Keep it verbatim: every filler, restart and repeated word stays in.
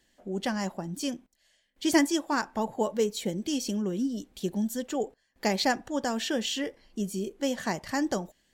无障碍环境。这项计划包括为全地形轮椅提供资助，改善步道设施，以及为海滩等